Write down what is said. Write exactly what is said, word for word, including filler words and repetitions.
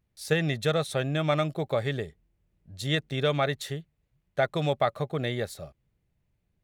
ସେ ନିଜର ସୈନ୍ୟମାନଙ୍କୁ କହିଲେ, ଯିଏ ତୀର ମାରିଛି, ତାକୁ ମୋ ପାଖକୁ ନେଇ ଆସ ।